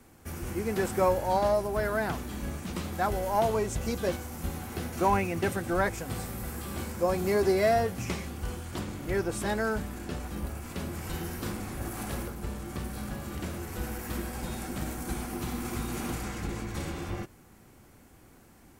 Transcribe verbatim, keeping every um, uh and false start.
you can just go all the way around. That will always keep it going in different directions. Going near the edge, near the center.